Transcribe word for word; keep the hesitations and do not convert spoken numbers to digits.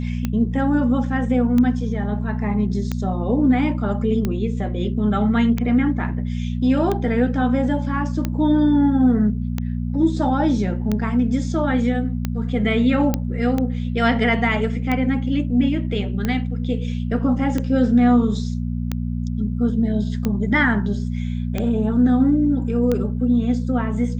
Então, eu vou fazer uma tigela com a carne de sol, né? Coloco linguiça, bacon, dá uma incrementada. E outra, eu talvez eu faço com, com soja, com carne de soja. Porque daí eu, eu, eu agradar, eu ficaria naquele meio termo, né? Porque eu confesso que os meus, os meus convidados, é, eu não, eu, eu conheço as